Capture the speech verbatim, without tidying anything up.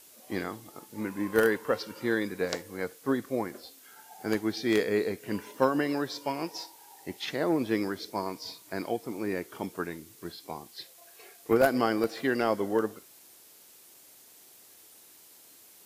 You know, I'm going to be very Presbyterian today. We have three points. I think we see a, a confirming response, a challenging response, and ultimately a comforting response. With that in mind, let's hear now the word of God.